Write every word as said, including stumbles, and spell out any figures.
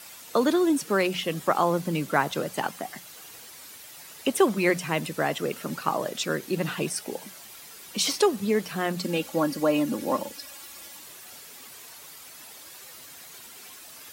A little inspiration for all of the new graduates out there. It's a weird time to graduate from college or even high school. It's just a weird time to make one's way in the world.